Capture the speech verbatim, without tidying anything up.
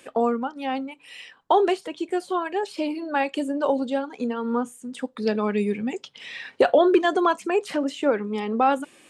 orman. Yani on beş dakika sonra şehrin merkezinde olacağına inanmazsın. Çok güzel orada yürümek. Ya on bin adım atmaya çalışıyorum yani. Bazen